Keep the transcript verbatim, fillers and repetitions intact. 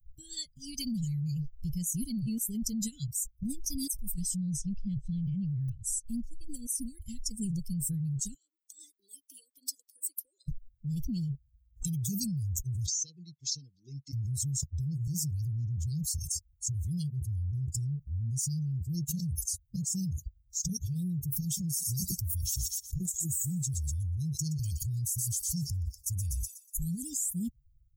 But you didn't hire me because you didn't use LinkedIn Jobs. LinkedIn has professionals you can't find anywhere else, including those who aren't actively looking for a new job, but might be open to the perfect role, like me. In a given month, over seventy percent of LinkedIn users don't visit other leading job sites. So if you're not looking on LinkedIn, you'll miss out on great candidates like Sandra. Start hiring professionals like a professional. Post your free jobs on LinkedIn dot com slash people today. Quality sleep